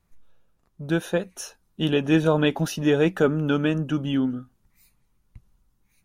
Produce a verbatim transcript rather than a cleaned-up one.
De fait, il est désormais considéré comme nomen dubium.